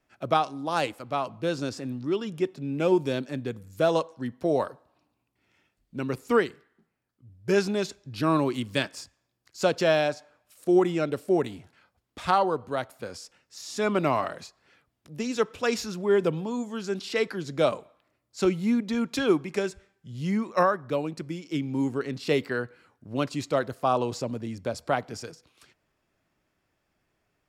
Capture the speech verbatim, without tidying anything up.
about life, about business, and really get to know them and develop rapport. Number three, business journal events, such as forty under forty, power breakfasts, seminars. These are places where the movers and shakers go. So you do too, because you are going to be a mover and shaker once you start to follow some of these best practices.